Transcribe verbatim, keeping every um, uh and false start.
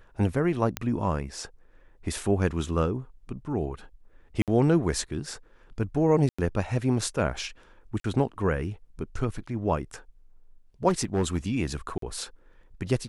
and very light blue eyes. His forehead was low, but broad. He wore no whiskers, but bore on his lip a heavy moustache, which was not grey, but perfectly white. White it was with years, of course, but yet it